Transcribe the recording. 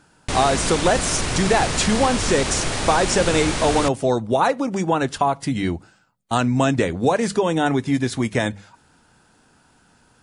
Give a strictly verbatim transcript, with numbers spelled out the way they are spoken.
Uh, so let's do that. two one six, five seven eight, zero one zero four. Why would we want to talk to you on Monday? What is going on with you this weekend?